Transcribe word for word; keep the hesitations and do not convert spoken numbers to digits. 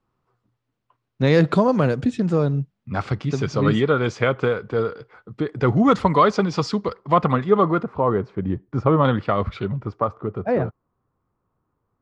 Naja, kommen wir mal ein bisschen so ein... Na, vergiss es, aber jeder, der es hört, der, der, der Hubert von Geusern ist ein super... Warte mal, ich habe eine gute Frage jetzt für dich. Das habe ich mir nämlich auch aufgeschrieben und das passt gut dazu. Ah, ja.